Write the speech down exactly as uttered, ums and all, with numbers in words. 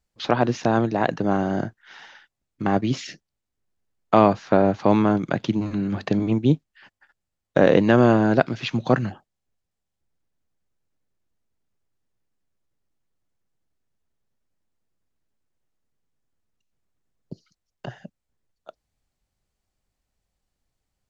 بصراحة لسه عامل عقد مع مع بيس. اه ف- فهم اكيد مهتمين بيه. آه انما لا، مفيش مقارنة.